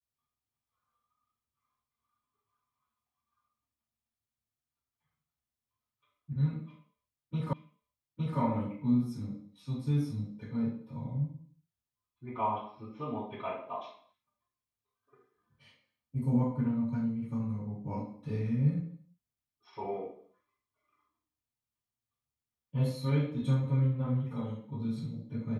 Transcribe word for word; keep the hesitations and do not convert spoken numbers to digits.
ん、みかみかんをいっこずつひとつずつ持って帰った？みかんをひとつずつ持って帰った。エコバッグの中にみかんがごこあって。そう。え、それってちゃんとみんなみかんいっこずつ持って帰っ